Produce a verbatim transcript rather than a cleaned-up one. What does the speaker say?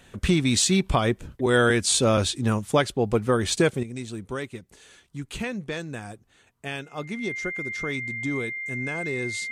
P V C pipe where it's uh, you know flexible but very stiff and you can easily break it. You can bend that, and I'll give you a trick of the trade to do it, and that is